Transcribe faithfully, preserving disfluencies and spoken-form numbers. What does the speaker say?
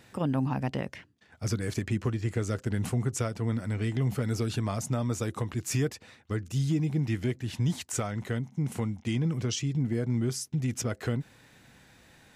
Gründung Holger Dilk. Also der F D P-Politiker sagte den Funke-Zeitungen, eine Regelung für eine solche Maßnahme sei kompliziert, weil diejenigen, die wirklich nicht zahlen könnten, von denen unterschieden werden müssten, die zwar können,